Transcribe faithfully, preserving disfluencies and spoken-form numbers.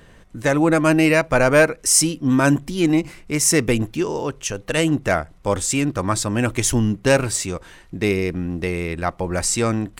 de alguna manera para ver si mantiene ese veintiocho, treinta por ciento más o menos, que es un tercio de, de la población